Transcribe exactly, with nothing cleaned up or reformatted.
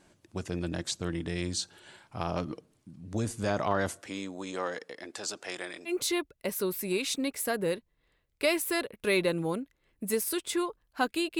within the next thirty days. Uh, with that R F P, we are anticipating... Friendship Association-ٕکۍ صدر کیسر ٹریڈن ووٚن زِ سُہ چھُ حقیٖقی